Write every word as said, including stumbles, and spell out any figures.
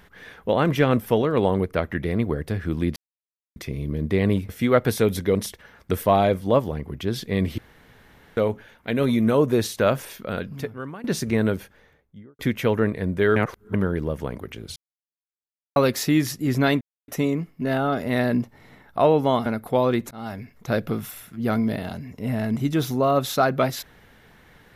Well, I'm John Fuller, along with Doctor Danny Huerta, who leads the team. And Danny, a few episodes ago, the five love languages. And he, so I know you know this stuff. Uh, t- remind us again of your two children and their primary love languages. Alex, he's he's nineteen now, and all along a quality time type of young man. And he just loves side by side